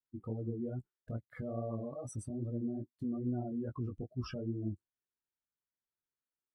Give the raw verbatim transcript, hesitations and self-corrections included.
kolegovia, tak uh, sa samozrejme tí novinári akože pokúšajú